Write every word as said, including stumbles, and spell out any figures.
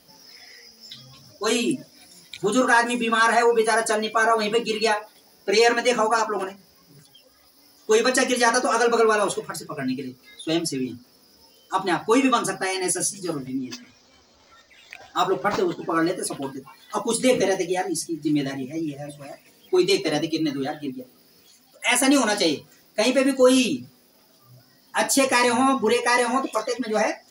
कोई बुजुर्ग आदमी बीमार है, वो बेचारा चल नहीं पा रहा, वहीं पे गिर गया, प्रेयर में देखा होगा आप लोगों ने, कोई बच्चा गिर जाता तो अगल बगल वाला उसको फट से पकड़ने के लिए स्वयं सेवी है, अपने आप कोई भी बन सकता है, एनएसएस जरूरी नहीं है, आप लोग फटते उसको पकड़ लेते, सपोर्ट देते, और कुछ देखते रहते कि यार इसकी जिम्मेदारी है, ये है उसको है, कोई देखते रहते गिरने दो यार, गिर गया। तो ऐसा नहीं होना चाहिए। कहीं पे भी कोई अच्छे कार्य हो, बुरे कार्य हो, तो प्रत्येक में जो है